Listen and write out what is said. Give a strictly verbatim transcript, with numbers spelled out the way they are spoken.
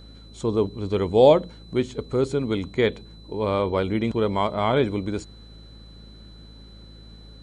So the, the reward which a person will get uh, while reading Surah Ma'arij will be the